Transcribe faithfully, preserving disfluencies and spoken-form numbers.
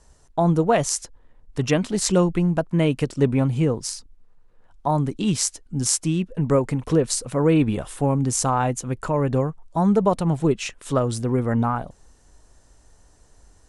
On the west, the gently sloping but naked Libyan hills. On the east, the steep and broken cliffs of Arabia form the sides of a corridor on the bottom of which flows the river Nile.